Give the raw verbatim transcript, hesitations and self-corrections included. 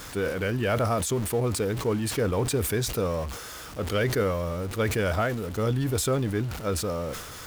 at alle jer, der har et sundt forhold til alkohol, I skal have lov til at feste og, og drikke og drikke af hegnet og gøre lige, hvad søren I vil. Altså,